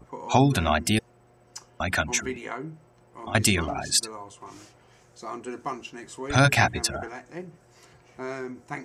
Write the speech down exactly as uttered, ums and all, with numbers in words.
Hold an idea. My country. Video. Oh, idealized. So I'm doing a bunch next week. Per capita. Um, thanks